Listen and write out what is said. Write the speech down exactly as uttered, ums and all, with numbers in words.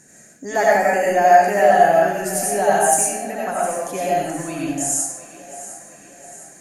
La catedral quedará reducida a simple parroquia en ruinas.